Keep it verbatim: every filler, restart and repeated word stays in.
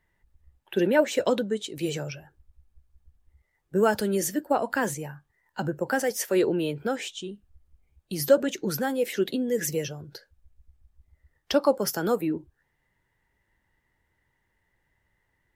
który miał się odbyć w jeziorze. Była to niezwykła okazja, aby pokazać swoje umiejętności i zdobyć uznanie wśród innych zwierząt. Czoko postanowił,